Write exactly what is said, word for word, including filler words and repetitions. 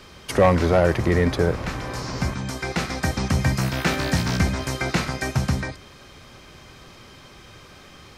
Strong desire to get into it.